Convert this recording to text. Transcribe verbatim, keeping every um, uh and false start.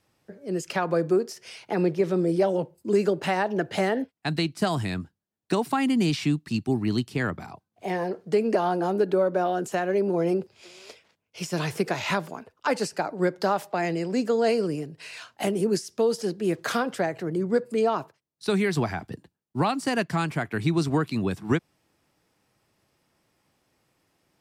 in his cowboy boots and would give him a yellow legal pad and a pen. And they'd tell him, go find an issue people really care about. And ding dong on the doorbell on Saturday morning, he said, I think I have one. I just got ripped off by an illegal alien, and he was supposed to be a contractor, and he ripped me off. So here's what happened. Ron said a contractor he was working with ripped